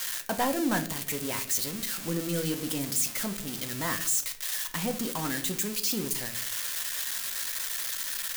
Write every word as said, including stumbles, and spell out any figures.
About a month after the accident, when Amelia began to see company in a mask, I had the honor to drink tea with her.